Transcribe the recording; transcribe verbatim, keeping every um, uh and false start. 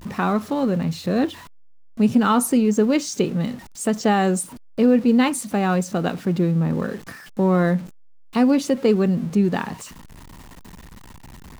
powerful than I should. We can also use a wish statement, such as, it would be nice if I always felt up for doing my work, or I wish that they wouldn't do that.